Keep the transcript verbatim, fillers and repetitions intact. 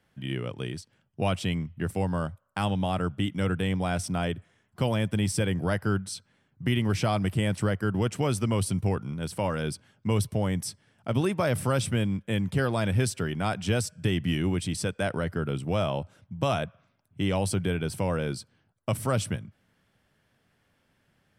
you at least, watching your former alma mater beat Notre Dame last night. Cole Anthony setting records, beating Rashad McCants' record, which was the most important as far as most points, I believe, by a freshman in Carolina history, not just debut, which he set that record as well, but he also did it as far as a freshman.